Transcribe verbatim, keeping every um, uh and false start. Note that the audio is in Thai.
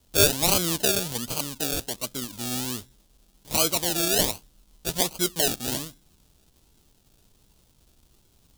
ก่อนหน้านี้ก็ยังเห็นทำตัวปกติดีใครจะไปรู้ล่ะก็เพราะคลิปแบบนี้